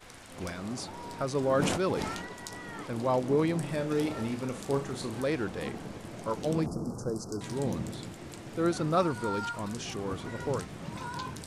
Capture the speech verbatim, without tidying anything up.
Glens has a large village, and while William Henry and even a fortress of later date are only to be traced as ruins, there is another village on the shores of the Horry.